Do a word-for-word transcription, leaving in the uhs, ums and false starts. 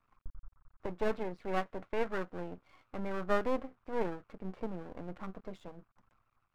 The judges reacted favorably, and they were voted through to continue in the competition.